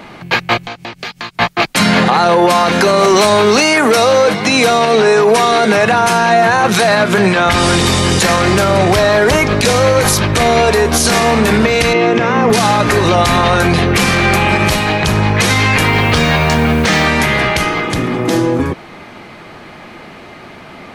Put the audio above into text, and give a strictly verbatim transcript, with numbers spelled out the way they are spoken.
I walk a lonely road, the only one that I have ever known. Don't know where it goes, but it's only me and I walk alone.